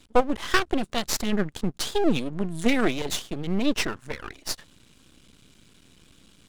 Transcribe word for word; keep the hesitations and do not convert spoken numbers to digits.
what would happen if that standard continued would vary as human nature varies.